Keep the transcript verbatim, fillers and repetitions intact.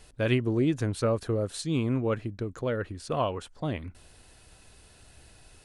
That he believed himself to have seen what he declared he saw was plain.